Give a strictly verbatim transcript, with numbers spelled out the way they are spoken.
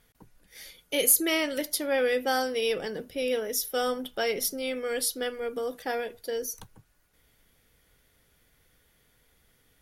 Its main literary value and appeal is formed by its numerous memorable characters.